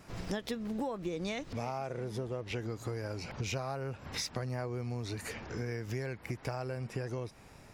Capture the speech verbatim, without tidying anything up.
Znaczy w głowie, nie? Bardzo dobrze go kojarzę. Żal, wspaniały muzyk, wielki talent, ja go